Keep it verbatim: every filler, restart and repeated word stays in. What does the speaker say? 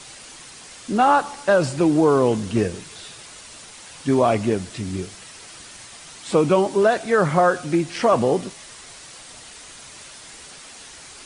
Not as the world gives, do I give to you. So don't let your heart be troubled,